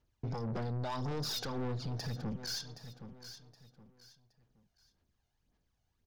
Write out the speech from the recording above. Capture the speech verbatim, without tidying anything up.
Involved by novel stoneworking techniques.